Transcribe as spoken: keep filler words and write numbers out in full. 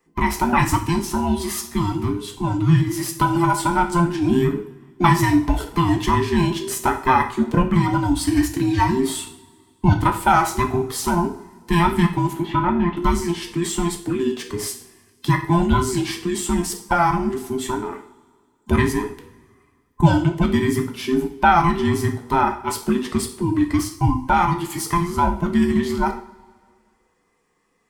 Presta mais atenção aos escândalos quando eles estão relacionados ao dinheiro, mas é importante a gente destacar que o problema não se restringe a isso. Outra face da corrupção tem a ver com o funcionamento das instituições políticas, que é quando as instituições param de funcionar. Por exemplo, quando o Poder Executivo para de executar as políticas públicas ou para de fiscalizar o Poder Legislativo.